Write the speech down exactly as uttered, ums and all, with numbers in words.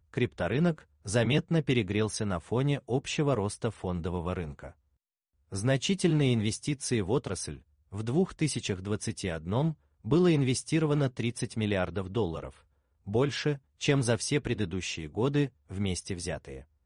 крипторынок заметно перегрелся на фоне общего роста фондового рынка. Значительные инвестиции в отрасль. В две тысячи двадцать первом было инвестировано тридцать миллиардов долларов, больше, чем за все предыдущие годы вместе взятые.